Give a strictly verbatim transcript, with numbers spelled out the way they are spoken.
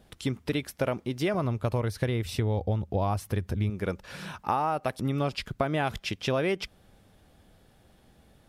таким трикстером и демоном, который, скорее всего, он у Астрид Линдгрен, а так немножечко помягче человечек.